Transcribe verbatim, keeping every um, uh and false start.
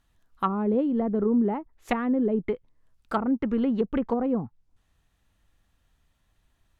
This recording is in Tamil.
ஆளே இல்லாத ரூம்ல ஃபேனு லைட்டு, கரண்ட் பில்லு எப்படி குறையும்?